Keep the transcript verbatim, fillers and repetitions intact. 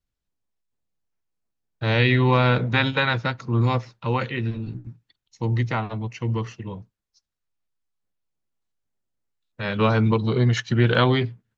ايوه، ده اللي انا فاكره، اللي هو في اوائل فرجتي على ماتشات برشلونة. آه، الواحد برضو ايه مش كبير قوي.